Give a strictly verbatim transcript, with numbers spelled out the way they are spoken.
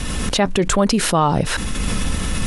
Chapter twenty-five.